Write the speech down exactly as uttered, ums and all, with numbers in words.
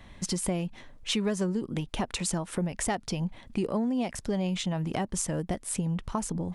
to say, she resolutely kept herself from accepting the only explanation of the episode that seemed possible.